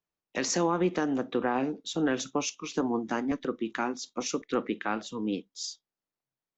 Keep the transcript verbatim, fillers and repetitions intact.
El seu hàbitat natural són els boscos de muntanya tropicals o subtropicals humits.